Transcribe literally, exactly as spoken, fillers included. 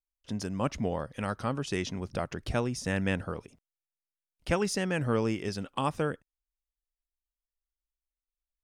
and much more in our conversation with Doctor Kelly Sandman Hurley. Kelly Sandman Hurley is an author